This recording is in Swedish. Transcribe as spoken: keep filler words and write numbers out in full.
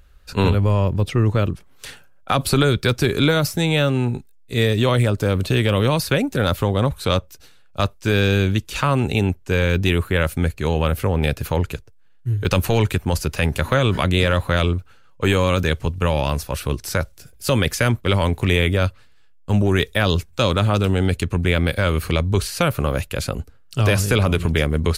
Mm. Eller vad, vad tror du själv? Absolut. Jag ty- lösningen är, jag är helt övertygad om. Jag har svängt i den här frågan också. Att, att eh, vi kan inte dirigera för mycket ovanifrån ner till folket. Mm. Utan folket måste tänka själv, agera själv och göra det på ett bra ansvarsfullt sätt. Som exempel, jag har en kollega, de bor i Älta och där hade de mycket problem med överfulla bussar för några veckor sedan. Ja, S L hade problem med buss,